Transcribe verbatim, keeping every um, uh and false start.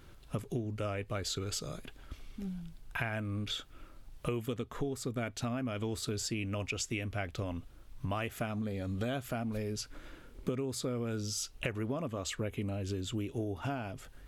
have all died by suicide. Mm. And over the course of that time, I've also seen not just the impact on my family and their families, but also, as every one of us recognizes we all have,